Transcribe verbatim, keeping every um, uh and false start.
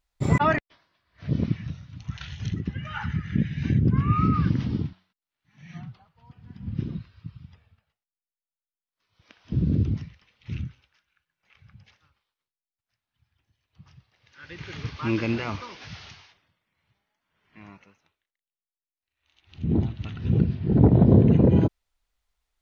Ang ganda, oh.